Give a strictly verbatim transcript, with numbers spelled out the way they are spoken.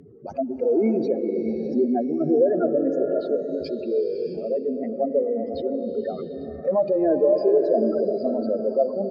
bastante provincias y en algunos lugares no tenés estación, así que la verdad que en cuanto a la organización impecable. Hemos tenido que hacer eso, nos pasamos a tocar juntos.